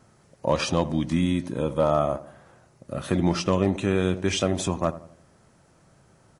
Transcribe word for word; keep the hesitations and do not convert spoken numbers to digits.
آشنا بودید و خیلی مشتاقیم که بشنویم صحبت.